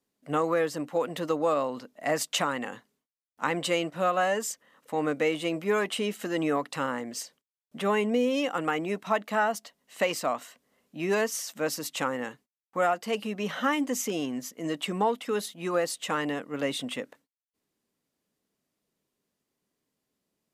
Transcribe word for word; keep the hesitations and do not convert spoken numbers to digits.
Nowhere as important to the world as China. I'm Jane Perlez, former Beijing bureau chief for the New York Times. Join me on my new podcast, Face Off, U S versus China, where I'll take you behind the scenes in the tumultuous U S China relationship.